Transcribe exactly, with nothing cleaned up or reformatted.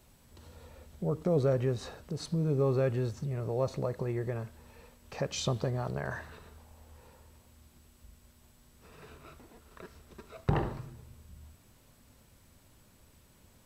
Work those edges. The smoother those edges, you know, the less likely you're going to catch something on there.